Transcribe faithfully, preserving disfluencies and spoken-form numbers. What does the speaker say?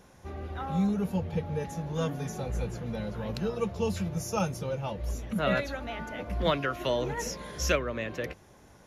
Beautiful picnics and lovely sunsets from there as well. You're a little closer to the sun, so it helps. It's oh, very romantic. Wonderful. It's so romantic.